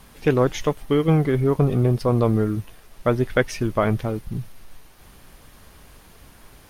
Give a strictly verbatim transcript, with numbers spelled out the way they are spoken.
Viele Leuchtstoffröhren gehören in den Sondermüll, weil sie Quecksilber enthalten.